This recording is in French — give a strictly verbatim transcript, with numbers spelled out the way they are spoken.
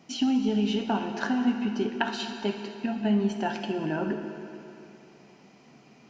L'exposition est dirigée par le très réputé architecte urbaniste archéologue.